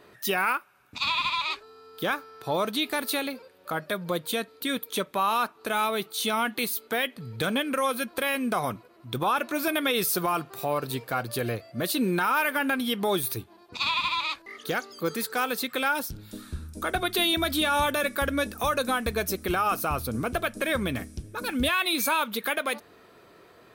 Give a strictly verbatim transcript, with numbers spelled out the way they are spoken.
क्या क्या four G कर चले कट बच्चु चपात त्राव चांटिस पेट धनन रोज त्रेन दहन दोबार प्रजन में इस सवाल फोर जी कर चले मैं नार गंडन ये बोझ थी क्या कतिस काल क्लास कट बच्चे ये मची ऑर्डर कड़मत ओड गंट गत क्लास आसन मतलब त्रे मिनट मगर म्यानी साहब जी कट बच्चे